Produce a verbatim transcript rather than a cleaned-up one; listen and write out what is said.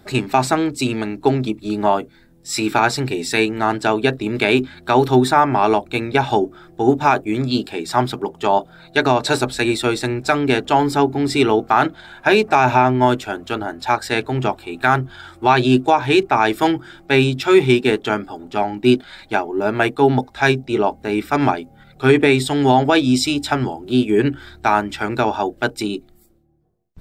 田發生致命工業意外。事發星期四晏晝一點幾，九肚山馬樂徑一號寶柏苑二期三十六座，一個七十四歲姓曾嘅裝修公司老闆喺大廈外牆進行拆卸工作期間，懷疑颳起大風，被吹起嘅帳篷撞跌，由兩米高木梯跌落地昏迷。佢被送往威爾斯親王醫院，但搶救後不治。